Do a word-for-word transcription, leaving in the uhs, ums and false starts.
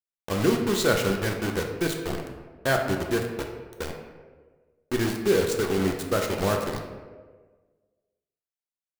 A new procession enters at this point, after the discipline stage. It is this that will need special marking.